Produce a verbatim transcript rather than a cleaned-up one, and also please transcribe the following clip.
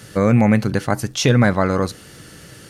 în momentul de față cel mai valoros